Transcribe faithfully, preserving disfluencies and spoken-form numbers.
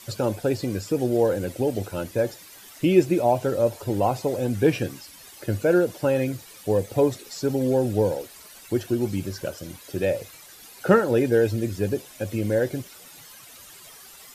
on placing the Civil War in a global context, he is the author of Colossal Ambitions, Confederate Planning for a Post-Civil War World, which we will be discussing today. Currently, there is an exhibit at the American